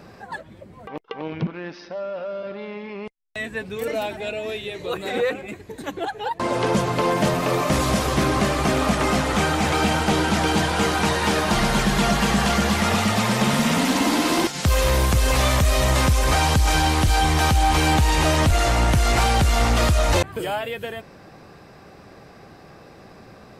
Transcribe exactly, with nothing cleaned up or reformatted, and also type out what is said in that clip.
उम्र सारी से दूर रहा करो ये बना यार ये दर